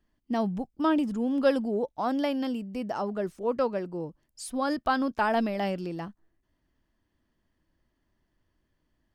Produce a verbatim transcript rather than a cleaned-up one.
ನಾವ್ ಬುಕ್ ಮಾಡಿದ್ ರೂಮ್‌ಗಳ್ಗೂ ಆನ್ಲೈನಲ್ ಇದ್ದಿದ್ ಅವ್ಗಳ್ ಫೋಟೋಗಳ್ಗೂ ಸ್ವಲ್ಪನೂ ತಾಳಮೇಳ ಇರ್ಲಿಲ್ಲ.